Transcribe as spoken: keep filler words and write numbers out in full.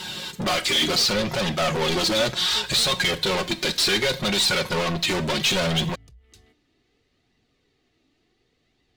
bárki igaz szerintem, bárhol igaz lehet, egy szakértő alapít egy céget, mert ő szeretne valamit jobban csinálni, mint